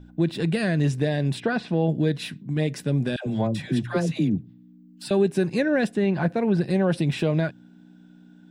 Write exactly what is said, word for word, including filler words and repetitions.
which again is then stressful, which makes them then want to stress eat. So it's an interesting, I thought it was an interesting show. Now,